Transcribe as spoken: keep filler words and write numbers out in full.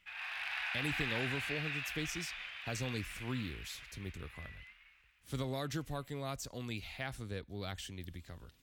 Anything over four hundred spaces has only three years to meet the requirement. For the larger parking lots, only half of it will actually need to be covered.